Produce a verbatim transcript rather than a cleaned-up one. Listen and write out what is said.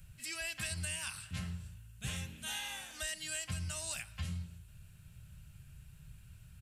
If you ain't been there, been there, man, you ain't been nowhere.